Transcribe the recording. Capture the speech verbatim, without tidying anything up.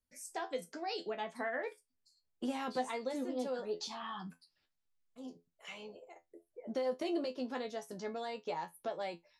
stuff is great, what I've heard. Yeah, but She's I listened to a great job. I, I, the thing of making fun of Justin Timberlake, yes, but like